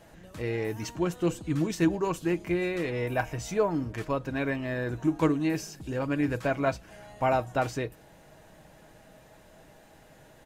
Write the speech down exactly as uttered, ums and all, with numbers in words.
eh, dispuestos y muy seguros de que eh, la cesión que pueda tener en el club coruñés le va a venir de perlas para adaptarse